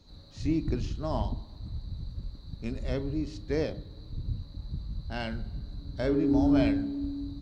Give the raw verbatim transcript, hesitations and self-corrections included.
see Krishna in every step and every moment